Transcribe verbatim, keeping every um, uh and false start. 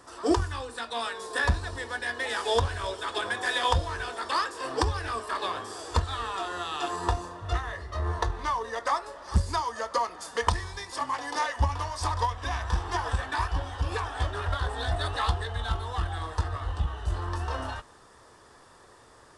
One house a gun. Tell the people that me have one house a gun. Me tell you one house a gun. One house a gun. Alright. Hey, now you're done. Now you're done. Me kill the shaman in like one house a gun. Yeah. Now you're done. Now you're done. That's like you can't give me that one house a gun.